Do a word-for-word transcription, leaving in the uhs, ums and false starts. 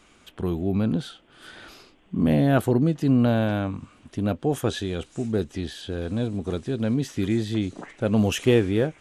προηγούμενες, με αφορμή την, την απόφαση, ας πούμε, της Νέας Δημοκρατίας να μην στηρίζει τα νομοσχέδια